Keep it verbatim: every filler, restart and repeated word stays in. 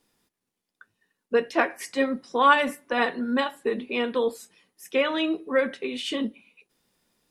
The text implies that method handles scaling, rotation,